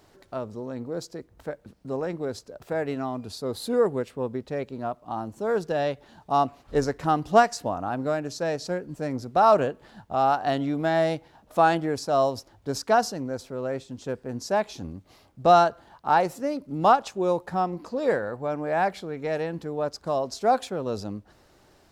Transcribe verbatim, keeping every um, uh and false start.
of the linguistic, the linguist Ferdinand de Saussure, which we'll be taking up on Thursday, um, is a complex one. I'm going to say certain things about it, uh, and you may find yourselves discussing this relationship in section, but I think much will come clear when we actually get into what's called structuralism